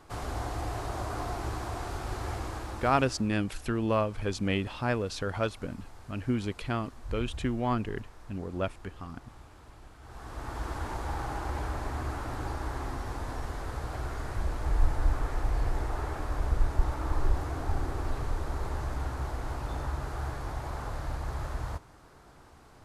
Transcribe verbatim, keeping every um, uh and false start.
Goddess Nymph through love has made Hylas her husband, on whose account those two wandered and were left behind.